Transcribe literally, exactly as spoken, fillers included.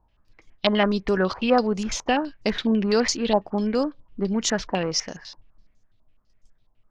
En la mitología budista es un dios iracundo de muchas cabezas.